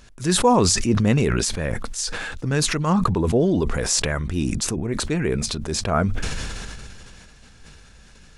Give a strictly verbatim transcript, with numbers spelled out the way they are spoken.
This was, in many respects, the most remarkable of all the press stampedes that were experienced at this time.